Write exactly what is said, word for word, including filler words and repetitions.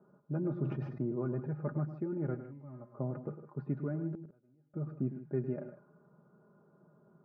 L'anno successivo le tre formazioni raggiungono l'accordo costituendo la L'Union Sportive Béziers.